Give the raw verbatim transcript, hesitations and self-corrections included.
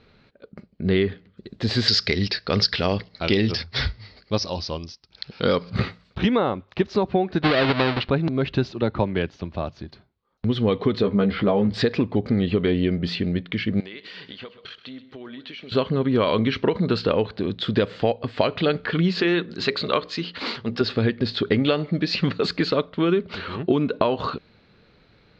Nee, das ist das Geld, ganz klar. Also, Geld. Was auch sonst. Ja. Prima. Gibt es noch Punkte, die du allgemein besprechen möchtest oder kommen wir jetzt zum Fazit? Ich muss mal kurz auf meinen schlauen Zettel gucken. Ich habe ja hier ein bisschen mitgeschrieben. Nee, ich habe die politischen Sachen habe ich ja angesprochen, dass da auch zu der Falklandkrise sechsundachtzig und das Verhältnis zu England ein bisschen was gesagt wurde. Mhm. Und auch